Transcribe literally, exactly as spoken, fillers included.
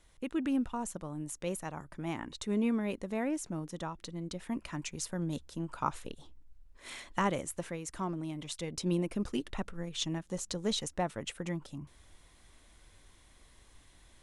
It would be impossible in the space at our command to enumerate the various modes adopted in different countries for making coffee. That is the phrase commonly understood to mean the complete preparation of this delicious beverage for drinking.